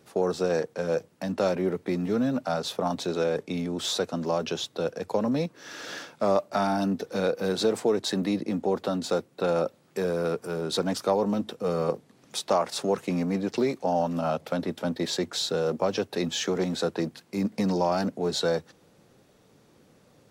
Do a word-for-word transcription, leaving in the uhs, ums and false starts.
for the uh, entire European Union, as France is the E U's second largest uh, economy. Uh, and uh, uh, therefore, it's indeed important that uh, uh, uh, the next government uh, starts working immediately on uh, twenty twenty-six uh, budget, ensuring that it's in, in line with the